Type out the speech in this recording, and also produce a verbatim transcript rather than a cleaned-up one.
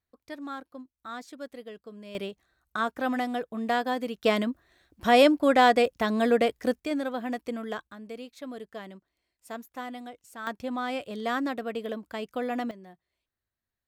ഡോക്ടർമാർക്കും ആശുപത്രികൾക്കും നേരെ ആക്രമണങ്ങൾ ഉണ്ടാകാതിരിക്കാനും ഭയം കൂടാതെ തങ്ങളുടെ കൃത്യനിർവഹണത്തിനുള്ള അന്തരീക്ഷമൊരുക്കാനും സംസ്ഥാനങ്ങൾ സാധ്യമായ എല്ലാ നടപടികളും കൈക്കൊള്ളണമെന്ന്